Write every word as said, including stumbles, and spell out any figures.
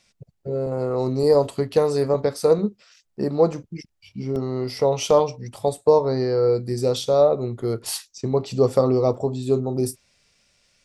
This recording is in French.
Euh, on est entre quinze et vingt personnes. Et moi, du coup, je, je suis en charge du transport et euh, des achats. Donc, euh, c'est moi qui dois faire le rapprovisionnement des stocks